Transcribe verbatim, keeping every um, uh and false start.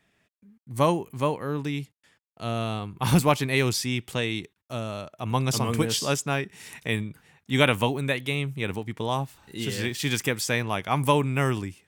vote vote early. Um, I was watching A O C play uh Among Us Among on Twitch Us. last night, and you got to vote in that game. You got to vote people off. Yeah. She, she just kept saying like, "I'm voting early."